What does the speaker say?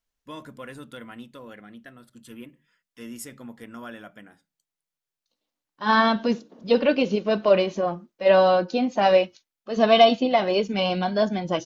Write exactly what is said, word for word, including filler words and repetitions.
Supongo que por eso tu hermanito o hermanita, no escuché bien, te dice como que no vale la pena. Ah, pues yo creo que sí fue por eso, pero quién sabe. Pues a ver, ahí sí la ves, me mandas mensaje